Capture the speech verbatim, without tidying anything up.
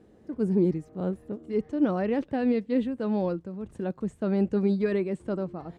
Tu cosa mi hai risposto? Ho detto no, in realtà mi è piaciuto molto, forse l'accostamento migliore che è stato fatto.